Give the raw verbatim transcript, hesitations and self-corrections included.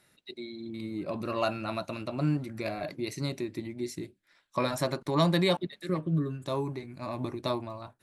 Jadi obrolan sama temen-temen juga biasanya itu-itu juga sih. Kalau yang sate tulang tadi aku jujur aku belum tahu deh, heeh, baru tahu malah.